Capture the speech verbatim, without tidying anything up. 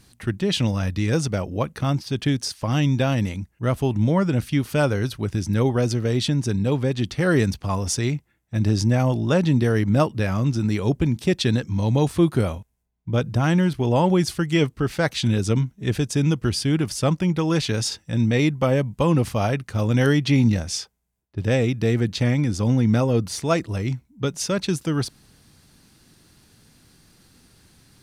Traditional ideas about what constitutes fine dining ruffled more than a few feathers with his no reservations and no vegetarians policy and his now legendary meltdowns in the open kitchen at Momofuku. But diners will always forgive perfectionism if it's in the pursuit of something delicious and made by a bona fide culinary genius. Today, David Chang is only mellowed slightly, but such is the response.